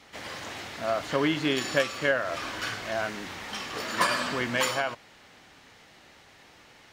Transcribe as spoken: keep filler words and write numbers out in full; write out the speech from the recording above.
uh, so easy to take care of. And yes, we may have